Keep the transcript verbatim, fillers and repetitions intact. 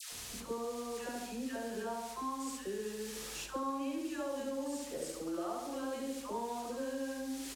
Capitale de la France, je t'en ai cœur de grossesse, on l'a pour la défendre.